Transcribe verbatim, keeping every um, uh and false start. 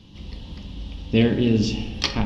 There is